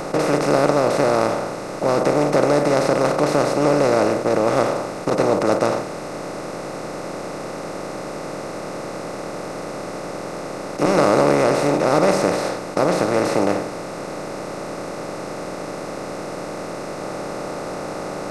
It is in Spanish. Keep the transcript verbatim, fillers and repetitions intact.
Es la verdad, o sea, cuando tengo internet y hacer las cosas no legal, pero ajá, no tengo plata. No, no voy al cine, a veces, a veces voy al cine.